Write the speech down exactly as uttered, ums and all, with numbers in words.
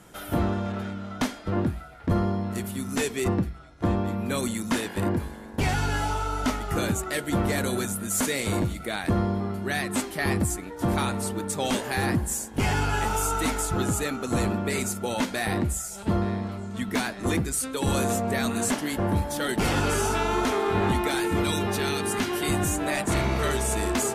If you live it, you know you live it. Because every ghetto is the same. You got rats, cats, and cops with tall hats, and sticks resembling baseball bats. You got liquor stores down the street from churches. You got no jobs and kids snatching purses.